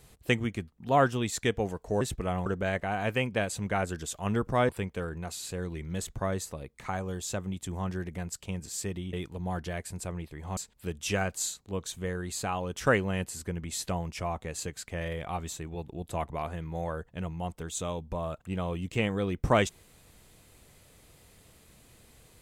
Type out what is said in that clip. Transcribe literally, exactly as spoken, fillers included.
I think we could largely skip over quarterbacks, but on quarterback, I, I think that some guys are just underpriced. I think they're necessarily mispriced, like Kyler seventy-two hundred against Kansas City, Lamar Jackson seventy-three hundred. The Jets looks very solid. Trey Lance is going to be stone chalk at six K. Obviously, we'll we'll talk about him more in a month or so, but you know you can't really price